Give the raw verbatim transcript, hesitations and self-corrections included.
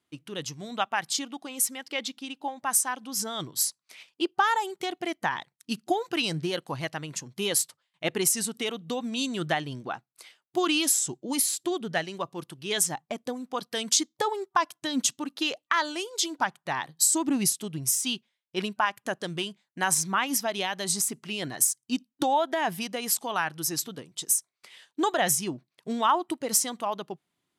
Leitura de mundo a partir do conhecimento que adquire com o passar dos anos. E para interpretar e compreender corretamente um texto, é preciso ter o domínio da língua. Por isso, o estudo da língua portuguesa é tão importante e tão impactante, porque, além de impactar sobre o estudo em si, ele impacta também nas mais variadas disciplinas e toda a vida escolar dos estudantes. No Brasil, um alto percentual da população